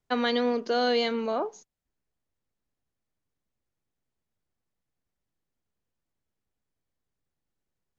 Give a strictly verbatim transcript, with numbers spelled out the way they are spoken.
Hola, Manu, ¿todo bien vos?